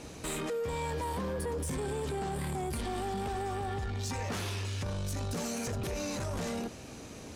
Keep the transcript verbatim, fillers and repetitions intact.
내 맘 좀 치료해줘. 진통제 필요해.